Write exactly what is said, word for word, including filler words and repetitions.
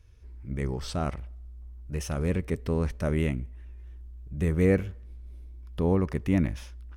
de gozar, de saber que todo está bien, de ver todo lo que tienes.